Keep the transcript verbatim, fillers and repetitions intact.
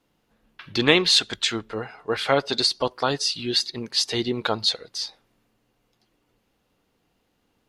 The name Super Trooper referred to the spotlights used in stadium concerts.